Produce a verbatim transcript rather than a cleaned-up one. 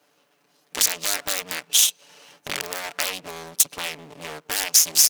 Because of that very much, you are able to claim your biases